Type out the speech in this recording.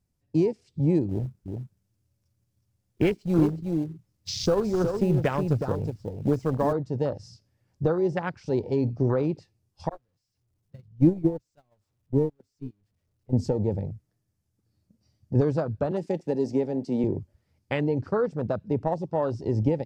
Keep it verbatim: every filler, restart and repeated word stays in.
if you, if you, if you show your show seed your bountifully, bountifully with regard to this, there is actually a great harvest that you yourself will receive in so giving. There's a benefit that is given to you. And the encouragement that the Apostle Paul is, is giving